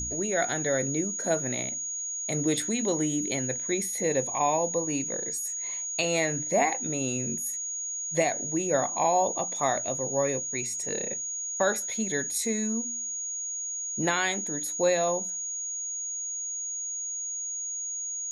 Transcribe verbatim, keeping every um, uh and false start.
we are under a new covenant in which we believe in the priesthood of all believers. And that means that we are all a part of a royal priesthood. First Peter two, nine through twelve.